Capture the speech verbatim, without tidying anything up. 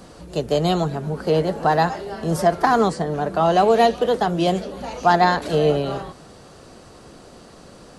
que tenemos las mujeres para insertarnos en el mercado laboral, pero también para... Eh,